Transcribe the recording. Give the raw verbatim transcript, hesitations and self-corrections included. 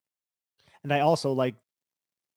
And I also like